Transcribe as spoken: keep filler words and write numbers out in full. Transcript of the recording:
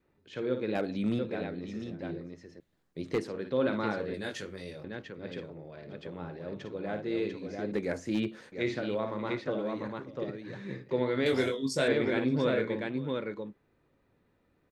yo veo que la limita, la limita en ese sentido. ¿Viste? Sobre todo la madre. Nacho es medio. Nacho, Nacho como bueno, Nacho mal, le da un chocolate y siente que así ella lo ama más, ella lo ama más todavía. Como que medio que lo usa de mecanismo de mecanismo de recompensa.